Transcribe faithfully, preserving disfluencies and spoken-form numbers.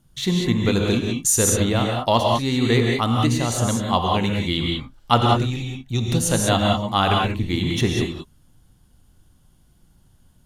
Russian പിൻബലത്തിൽ Serbia ഓസ്ട്രിയയുടെ അന്ത്യശാസനം അവഗണിക്കുകയും അതിർത്തിയിൽ യുദ്ധസന്നാഹം ആരംഭിക്കുകയും ചെയ്തു.